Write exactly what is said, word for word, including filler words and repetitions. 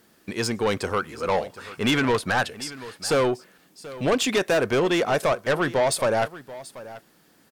isn't going to hurt you at all, and even most magics. So once you get that ability, I thought every boss fight after